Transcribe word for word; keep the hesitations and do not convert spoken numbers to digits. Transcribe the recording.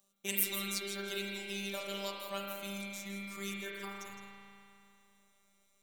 Influencers are getting the lead on the upfront fee to create their content.